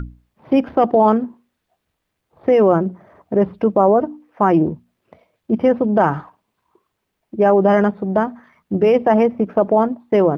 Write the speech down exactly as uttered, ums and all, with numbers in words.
Six upon seven raise to power five. इथे सुद्धा या उदाहरणात सुद्धा बेस आहे सिक्स अपॉन सेवन.